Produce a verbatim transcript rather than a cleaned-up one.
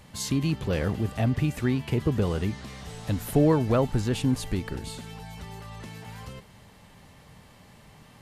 C D player with M P three capability, and four well-positioned speakers.